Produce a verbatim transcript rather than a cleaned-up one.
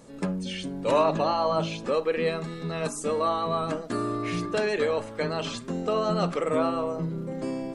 Что опала, что бренная слава, что веревка на что направо,